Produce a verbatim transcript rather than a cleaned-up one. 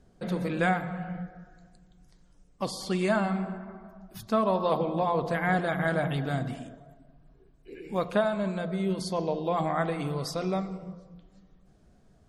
في الله، الصيام افترضه الله تعالى على عباده، وكان النبي صلى الله عليه وسلم